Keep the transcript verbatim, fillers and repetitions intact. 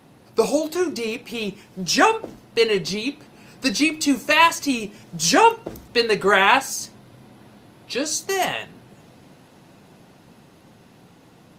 The hole too deep, he jump in a Jeep. The Jeep too fast, he jump in the grass. Just then,